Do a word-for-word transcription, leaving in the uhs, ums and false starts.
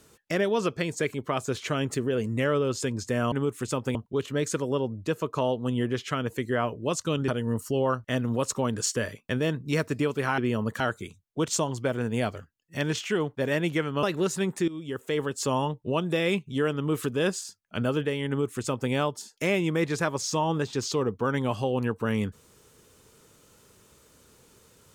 And it was a painstaking process trying to really narrow those things down to move for something, which makes it a little difficult when you're just trying to figure out what's going to the cutting room floor and what's going to stay. And then you have to deal with the hierarchy on the hierarchy. Which song's better than the other? And it's true that any given moment, like listening to your favorite song, one day you're in the mood for this, another day you're in the mood for something else, and you may just have a song that's just sort of burning a hole in your brain.